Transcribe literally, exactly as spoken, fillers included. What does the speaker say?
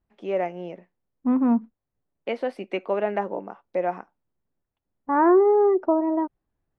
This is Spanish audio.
quieran ir. Ujú. Eso sí, te cobran las gomas, pero ajá. Ah, cobran la.